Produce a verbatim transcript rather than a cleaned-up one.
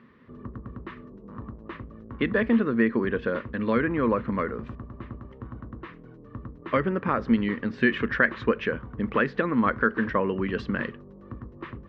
Head back into the vehicle editor and load in your locomotive. Open the parts menu and search for track switcher, then place down the microcontroller we just made.